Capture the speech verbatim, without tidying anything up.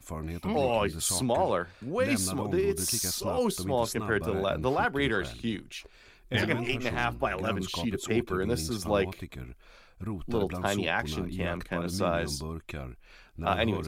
Oh, it's smaller. Way smaller. It's so small compared to the lab. The lab reader is huge. It's like an eight and a half by eleven sheet of paper, and this is like little tiny action cam kind of size. Uh, anyways,